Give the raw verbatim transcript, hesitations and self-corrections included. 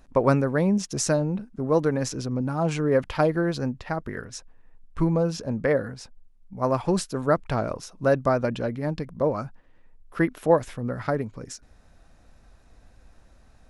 But when the rains descend, the wilderness is a menagerie of tigers and tapirs, pumas and bears, while a host of reptiles, led by the gigantic boa, creep forth from their hiding places.